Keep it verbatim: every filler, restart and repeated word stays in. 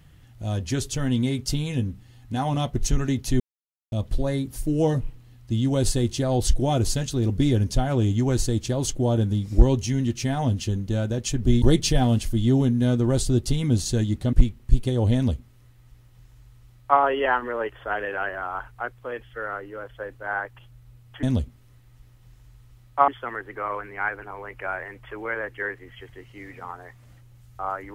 uh, just turning eighteen, and now an opportunity to uh, play for the U S H L squad. Essentially, it'll be an entirely a U S H L squad in the World Junior Challenge, and uh, that should be a great challenge for you and uh, the rest of the team as uh, you come P K O'Hanley. Uh, yeah, I'm really excited. I uh, I played for uh, U S A back two, Hanley. Uh, two summers ago in the Ivanhoe Link, uh, and to wear that jersey is just a huge honor. Uh, you